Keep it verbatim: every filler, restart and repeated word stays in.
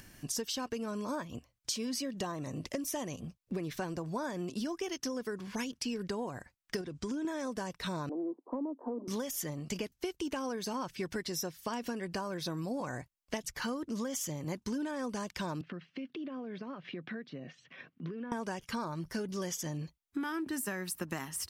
of shopping online. Choose your diamond and setting. When you find the one, you'll get it delivered right to your door. Go to Blue Nile dot com and use promo code LISTEN to get fifty dollars off your purchase of five hundred dollars or more. That's code LISTEN at Blue Nile dot com for fifty dollars off your purchase. Blue Nile dot com, code LISTEN. Mom deserves the best,